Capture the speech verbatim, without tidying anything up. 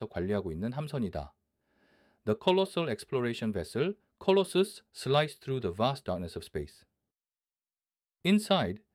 관리하고 있는 함선이다. The colossal exploration vessel Colossus sliced through the vast darkness of space. Inside,